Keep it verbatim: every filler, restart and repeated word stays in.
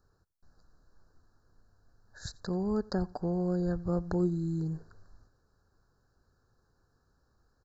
что такое бабуин